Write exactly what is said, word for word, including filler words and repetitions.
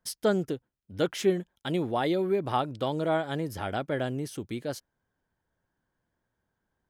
स्तंत, दक्षिण आनी वायव्य भाग दोंगराळ आनी झाडां पेडांनी सुपीक आसा.